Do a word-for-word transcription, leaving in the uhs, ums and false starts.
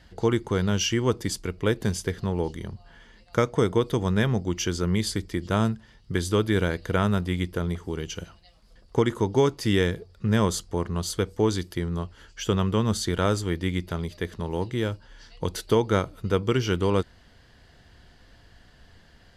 koliko je naš život isprepleten s tehnologijom, kako je gotovo nemoguće zamisliti dan bez dodira ekrana digitalnih uređaja. Koliko god je neosporno sve pozitivno što nam donosi razvoj digitalnih tehnologija, od toga da brže dolazi